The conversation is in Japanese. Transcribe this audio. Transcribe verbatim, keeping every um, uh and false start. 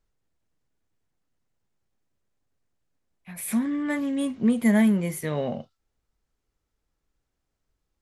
いや、そんなに見、見てないんですよ。